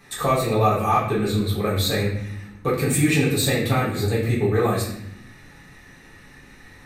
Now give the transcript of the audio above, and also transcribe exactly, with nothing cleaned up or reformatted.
It's causing a lot of optimism is what I'm saying, but confusion at the same time, because I think people realize